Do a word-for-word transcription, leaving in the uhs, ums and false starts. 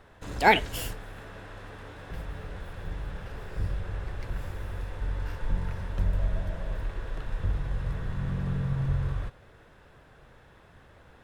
Darn it.